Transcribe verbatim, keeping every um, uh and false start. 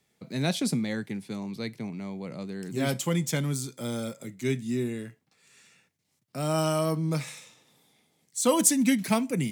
And that's just American films. I don't know what other... Yeah, twenty ten was uh, a good year. Um, So it's in good company.